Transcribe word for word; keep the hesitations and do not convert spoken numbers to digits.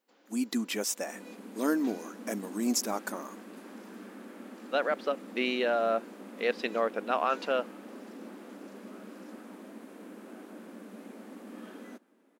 We do just that. Learn more at marines dot com. That wraps up the uh, A F C North, and now on to